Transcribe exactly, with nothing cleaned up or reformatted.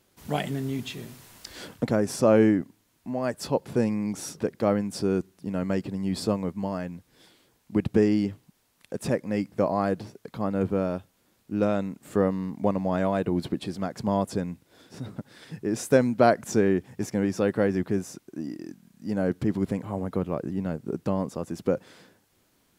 writing a new tune? Okay, so my top things that go into, you know, making a new song of mine would be a technique that I'd kind of uh, learned from one of my idols, which is Max Martin. It stemmed back to, it's going to be so crazy because, you know, people think, oh my God, like, you know, the dance artist, but